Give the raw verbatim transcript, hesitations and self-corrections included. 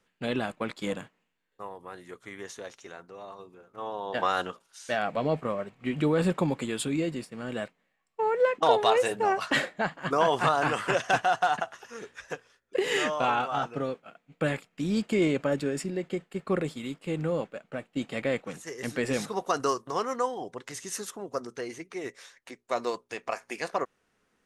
No es la cualquiera. No, mano, yo que hoy estoy alquilando bajo, weón. No, Ya, mano. vea, vamos a probar. Yo, yo voy a hacer como que yo soy ella y usted me va a hablar. Hola, No, ¿cómo parce, no. está? No, mano. No, Pa- a mano. pro- a- practique, para yo decirle que, que corregir y que no. Pa- Practique, haga de cuenta. Parce, Eso, eso es Empecemos. como cuando. No, no, no. Porque es que eso es como cuando te dicen que, que cuando te practicas para